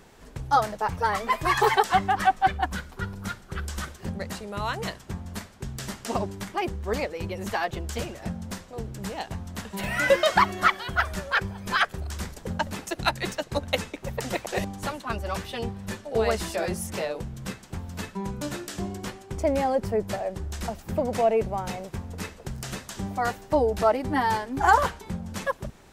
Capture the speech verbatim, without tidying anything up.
Oh, in the back line. Richie Mo'unga. Well, played brilliantly against Argentina. Well, yeah. Totally. Sometimes an option always, always shows skill. Taniela Tupou, a full-bodied wine. For a full-bodied man. Ah!